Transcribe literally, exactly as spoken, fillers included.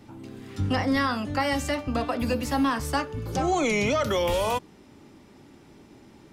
Nggak nyangka ya, Chef, Bapak juga bisa masak. Oh iya dong.